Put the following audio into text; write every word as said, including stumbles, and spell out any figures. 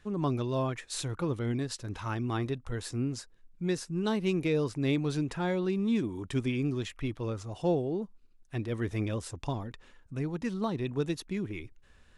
When among a large circle of earnest and high-minded persons, Miss Nightingale's name was entirely new to the English people as a whole, and everything else apart, they were delighted with its beauty.